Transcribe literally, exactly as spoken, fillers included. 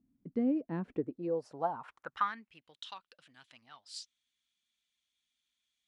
The day after the eels left, the pond people talked of nothing else.